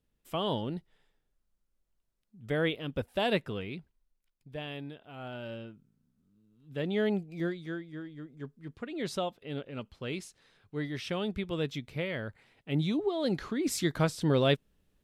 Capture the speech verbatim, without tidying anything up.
phone very empathetically, then uh, then you're in you're you're you're you're you're putting yourself in a, in a place where you're showing people that you care, and you will increase your customer life.